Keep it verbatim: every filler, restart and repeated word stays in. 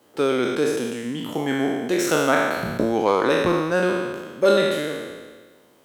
le test du micro-mémo d'Extreme Mac pour l'iPod Nano. Bonne lecture.